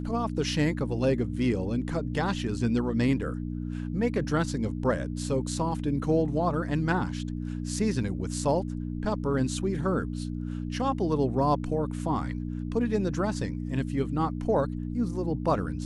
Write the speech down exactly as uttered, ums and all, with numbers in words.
Cut off the shank of a leg of veal and cut gashes in the remainder. Make a dressing of bread, soaked soft in cold water and mashed. Season it with salt, pepper, and sweet herbs. Chop a little raw pork fine. Put it in the dressing, and if you have not pork, use a little butter and